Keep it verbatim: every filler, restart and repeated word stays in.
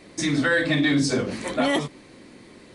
Seems very conducive. That was